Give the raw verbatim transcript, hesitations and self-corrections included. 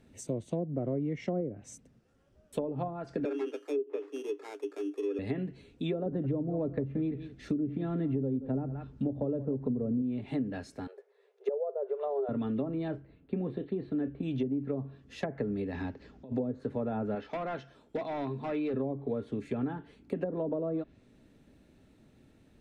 احساسات برای شاعر است. سالها است که در منطقه کارتون و تحت کنترل هند، ایالت جامو و کشمیر شروطیان جدایی طلب مخالف حکمرانی هند هستند. جواد از جمله هنرمندانی است که موسیقی سنتی جدید را شکل می دهد و با استفاده از اشعارش و آهنگهای راک و صوفیانه که در لابلای